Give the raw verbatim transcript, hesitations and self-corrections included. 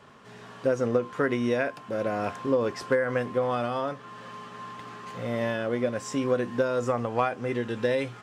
Doesn't look pretty yet, but a uh, little experiment going on. And we're going to see what it does on the watt meter today.